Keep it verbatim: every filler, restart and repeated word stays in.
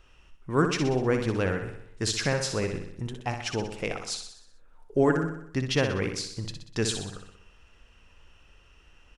Virtual regularity is translated into actual chaos. Order degenerates into disorder.